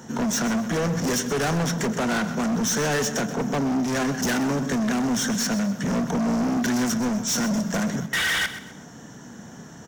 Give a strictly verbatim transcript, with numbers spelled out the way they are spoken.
con sarampión, y esperamos que para cuando sea esta Copa Mundial ya no tengamos el sarampión como un riesgo sanitario.